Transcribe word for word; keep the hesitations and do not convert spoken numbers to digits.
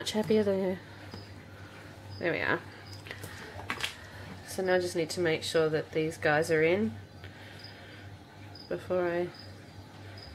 much happier there. There we are. So now I just need to make sure that these guys are in before I